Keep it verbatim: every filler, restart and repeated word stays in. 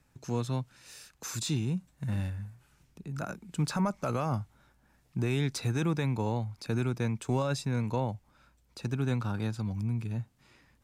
구워서 굳이 예, 나 좀 참았다가 내일 제대로 된 거, 제대로 된 좋아하시는 거 제대로 된 가게에서 먹는 게